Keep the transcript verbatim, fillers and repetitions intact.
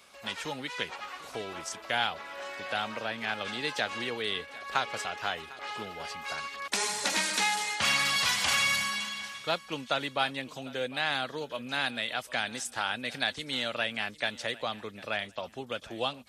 ในช่วงวิกฤตโควิด สิบเก้า ติดตามรายงานเหล่านี้ได้จาก วี โอ เอ ภาคภาษาไทยกรุงวอชิงตันครับกลุ่มตาลิบันยังคงเดินหน้ารวบอำนาจในอัฟกานิสถานในขณะที่มีรายงานการใช้ความรุนแรงต่อผู้ประท้วง